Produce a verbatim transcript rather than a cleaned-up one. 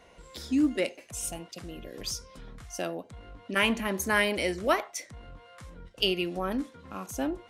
cubic centimeters. So nine times nine is what? eighty-one. Awesome.